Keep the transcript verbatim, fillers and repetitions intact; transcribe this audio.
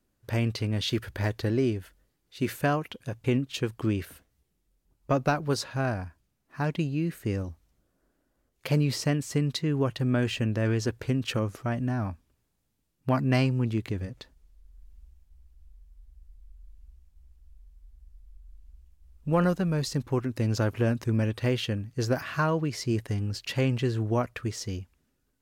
Painting as she prepared to leave, she felt a pinch of grief. But that was her. How do you feel? Can you sense into what emotion there is a pinch of right now? What name would you give it? One of the most important things I've learned through meditation is that how we see things changes what we see.